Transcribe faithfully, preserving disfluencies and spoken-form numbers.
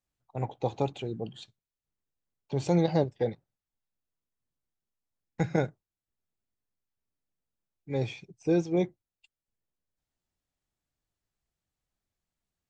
انا كنت هختار تري برضه صح. كنت مستني ان احنا نتخانق. ماشي سيرز بيك.